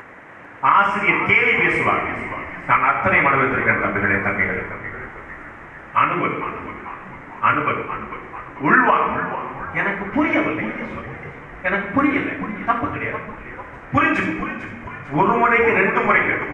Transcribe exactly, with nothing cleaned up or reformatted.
ஆசிரியர் கேள்வி பேசுவார். நான் அத்தனை அனுபவத்திற்கேன் தம்பிகளே, தம்பிகளே, அனுபவம் அனுபவம் உள்வாங்க. எனக்கு புரியவில்லை, எனக்கு புரியல, தப்பு கிடையாது. புரிஞ்சு புரிஞ்சு ஒரு முறைக்கு ரெண்டு முறைக்கு